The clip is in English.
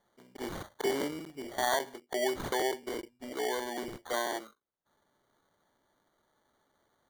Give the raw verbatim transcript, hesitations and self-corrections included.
Then he has the foresight that the oil was gone.